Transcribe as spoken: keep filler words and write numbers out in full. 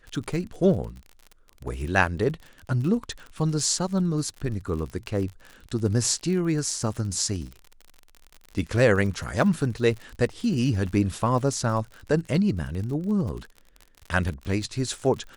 to Cape Horn, where he landed and looked from the southernmost pinnacle of the cape to the mysterious southern sea, declaring triumphantly that he had been farther south than any man in the world, and had placed his foot